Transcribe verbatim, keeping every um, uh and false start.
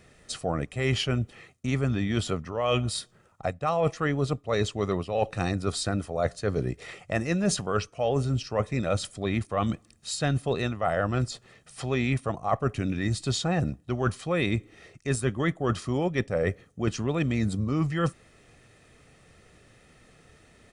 fornication, even the use of drugs. Idolatry was a place where there was all kinds of sinful activity. And in this verse, Paul is instructing us flee from sinful environments, flee from opportunities to sin. The word flee is the Greek word phuogete, which really means move your